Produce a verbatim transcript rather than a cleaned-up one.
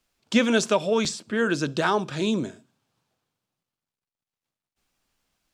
given us the Holy Spirit as a down payment.